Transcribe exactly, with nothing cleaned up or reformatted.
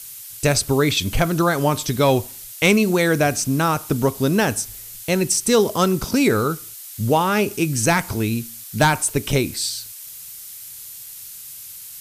desperation. Kevin Durant wants to go anywhere that's not the Brooklyn Nets. And it's still unclear why exactly that's the case.